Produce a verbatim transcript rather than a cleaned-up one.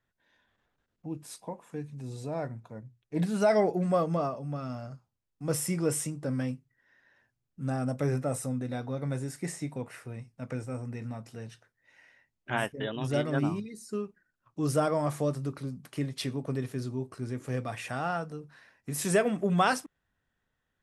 Putz, qual que foi que eles usaram, cara? Eles usaram uma, uma, uma, uma sigla assim também na, na apresentação dele agora, mas eu esqueci qual que foi na apresentação dele no Atlético. Ah, Eles esse aí eu não vi usaram ainda não. isso, usaram a foto do, Cru- que ele tirou quando ele fez o gol, que o Cruzeiro foi rebaixado. Eles fizeram o máximo